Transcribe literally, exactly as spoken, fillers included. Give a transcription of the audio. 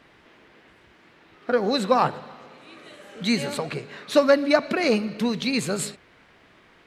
Who is God? Jesus. Okay. So when we are praying to Jesus,